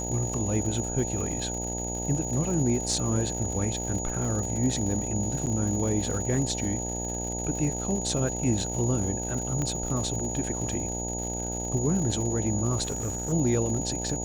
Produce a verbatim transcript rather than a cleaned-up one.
one of the labours of Hercules, in that not only its size and weight and power of using them in little-known ways are against you, but the occult side is, alone, an unsurpassable difficulty. The worm is already master of all the elements except